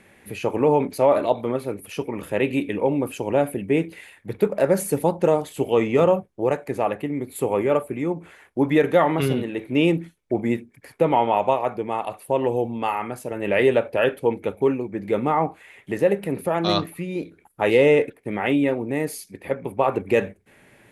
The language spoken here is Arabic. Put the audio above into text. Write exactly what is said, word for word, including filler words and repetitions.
في شغلهم، سواء الاب مثلا في شغله الخارجي، الام في شغلها في البيت، بتبقى بس فتره صغيره، وركز على كلمه صغيره في اليوم، وبيرجعوا مثلا امم. الاثنين وبيجتمعوا مع بعض مع اطفالهم، مع مثلا العيله بتاعتهم ككل، وبيتجمعوا. لذلك كان فعلا اه. في حياه اجتماعيه وناس بتحب في بعض بجد.